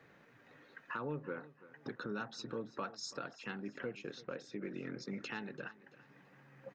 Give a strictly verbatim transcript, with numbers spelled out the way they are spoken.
However, the collapsible butt stock can be purchased by civilians in Canada.